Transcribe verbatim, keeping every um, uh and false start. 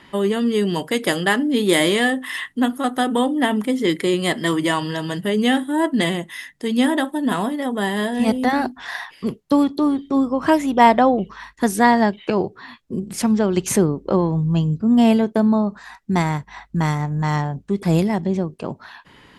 Ừ, giống như một cái trận đánh như vậy á, nó có tới bốn năm cái sự kiện gạch đầu dòng là mình phải nhớ hết nè. Tôi nhớ đâu có nổi đâu bà Thiệt ơi. á, tôi tôi tôi có khác gì bà đâu. Thật ra là kiểu trong giờ lịch sử ừ, mình cứ nghe lơ tơ mơ, mà mà mà tôi thấy là bây giờ kiểu